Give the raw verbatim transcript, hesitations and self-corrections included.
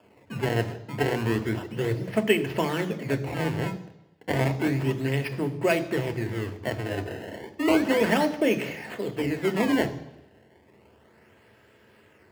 The ball movers, the fifteen to five, the corner, are England national great debut of all. Mental Health Week for the Beatles, wasn't it?